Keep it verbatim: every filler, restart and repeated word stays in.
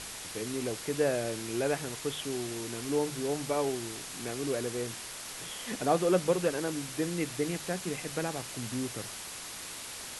فاهمني؟ لو كده لا، احنا نخش ونعمله واحد في واحد بقى ونعمله قلبان. انا عاوز اقولك برضه، يعني انا من ضمن الدنيا بتاعتي بحب العب على الكمبيوتر.